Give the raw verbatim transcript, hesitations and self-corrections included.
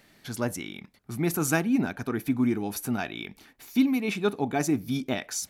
злодеи. Вместо Зарина, который фигурировал в сценарии, в фильме речь идет о газе ви экс.